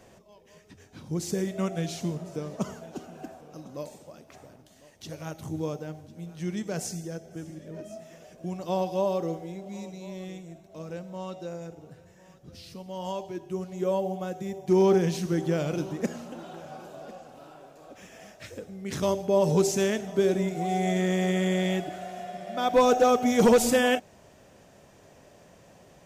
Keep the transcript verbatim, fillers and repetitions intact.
حسین رو نشون داد. الله اکبر. چقدر خوب آدم اینجوری وصیت ببینه. اون آقا رو میبینید، آره مادر شما به دنیا اومدید دورش بگردید، میخوام با حسین برید، مبادا بی حسین